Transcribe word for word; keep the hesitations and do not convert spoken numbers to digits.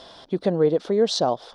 You can read it for yourself.